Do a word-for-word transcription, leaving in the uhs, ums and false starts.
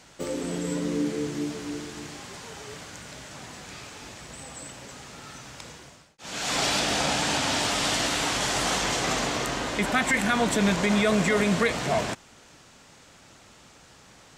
If Patrick Hamilton had been young during Britpop,